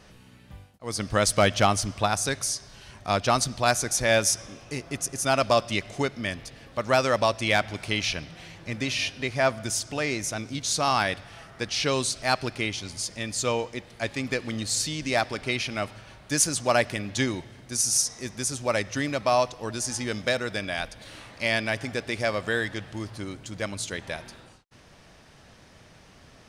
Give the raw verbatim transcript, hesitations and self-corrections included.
I was impressed by Johnson Plastics. Uh, Johnson Plastics has, it, it's, it's not about the equipment, but rather about the application. And they, sh they have displays on each side that shows applications. And so it, I think that when you see the application of, this is what I can do, this is, this is what I dreamed about, or this is even better than that. And I think that they have a very good booth to, to demonstrate that.